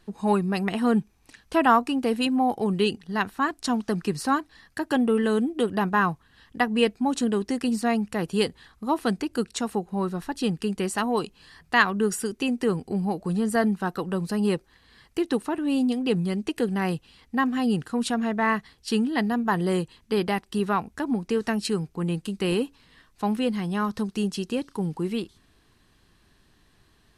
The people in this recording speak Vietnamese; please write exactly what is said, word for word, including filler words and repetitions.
phục hồi mạnh mẽ hơn. Theo đó, kinh tế vĩ mô ổn định, lạm phát trong tầm kiểm soát, các cân đối lớn được đảm bảo. Đặc biệt, môi trường đầu tư kinh doanh cải thiện, góp phần tích cực cho phục hồi và phát triển kinh tế xã hội, tạo được sự tin tưởng ủng hộ của nhân dân và cộng đồng doanh nghiệp. Tiếp tục phát huy những điểm nhấn tích cực này, năm hai nghìn không trăm hai mươi ba chính là năm bản lề để đạt kỳ vọng các mục tiêu tăng trưởng của nền kinh tế. Phóng viên Hà Nho thông tin chi tiết cùng quý vị.